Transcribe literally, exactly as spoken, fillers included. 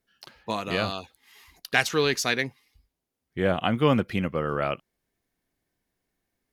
But yeah. uh, that's really exciting. Yeah, I'm going the peanut butter route.